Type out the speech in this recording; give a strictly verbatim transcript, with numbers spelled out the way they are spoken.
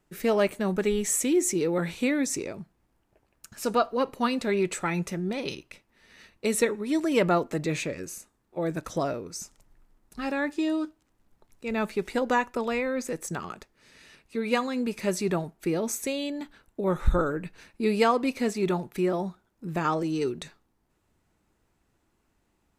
You feel like nobody sees you or hears you. So, but what point are you trying to make? Is it really about the dishes or the clothes? I'd argue, you know, if you peel back the layers, it's not. You're yelling because you don't feel seen or heard. You yell because you don't feel valued.